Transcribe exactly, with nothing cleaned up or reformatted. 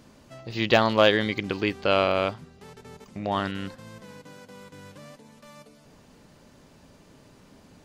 If you download Lightroom, you can delete the one